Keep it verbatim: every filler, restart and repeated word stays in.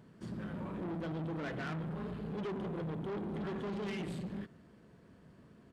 o doutor Bragado, o doutor promotor e o doutor juiz.